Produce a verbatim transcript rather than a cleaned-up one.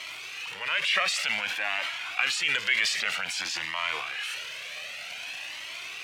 When I trust him with that, I've seen the biggest differences in my life.